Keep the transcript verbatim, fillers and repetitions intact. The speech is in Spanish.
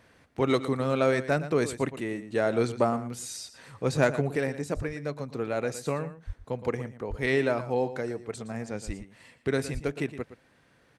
Por lo que uno no la ve tanto es porque ya los B A Ms, o sea, como que la gente está aprendiendo a controlar a Storm, con por ejemplo Hela, Hawkeye o personajes así. Pero siento que el